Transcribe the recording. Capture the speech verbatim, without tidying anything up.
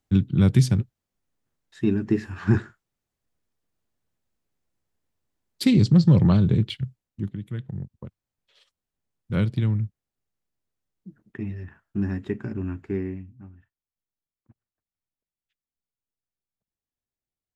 El- la tiza, ¿no? Sí, la tiza. Sí, es más normal, de hecho. Yo creí que era como, bueno, a ver, tira uno. Ok, deja, deja checar una que, a ver.